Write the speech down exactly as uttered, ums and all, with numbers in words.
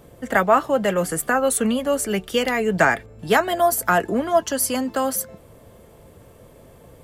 El trabajo de los Estados Unidos le quiere ayudar. Llámenos al uno ochocientos